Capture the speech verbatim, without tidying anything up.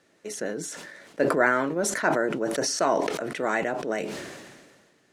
The ground was covered with the salt of dried-up lake.